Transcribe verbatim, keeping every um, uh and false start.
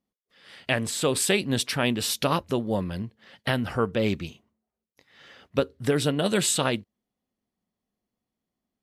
And so Satan is trying to stop the woman and her baby. But there's another side.